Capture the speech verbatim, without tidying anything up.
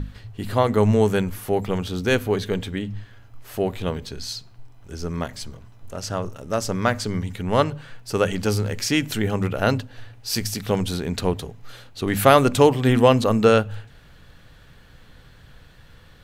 he can't go more than four kilometers. Therefore, it's going to be four kilometers. Is a maximum. That's how. That's a maximum he can run, so that he doesn't exceed three hundred sixty kilometers in total. So we found the total he runs under